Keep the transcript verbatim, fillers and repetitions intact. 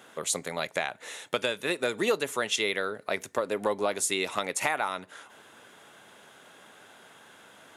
or something like that. But the the, the real differentiator, like the part that Rogue Legacy hung its hat on,